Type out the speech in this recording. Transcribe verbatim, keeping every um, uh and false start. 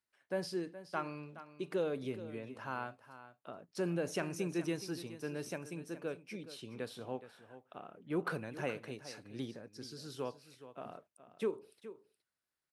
但是当一个演员他呃真的相信这件事情，真的相信这个剧情的时候，呃，有可能他也可以成立的，只是是说呃就就。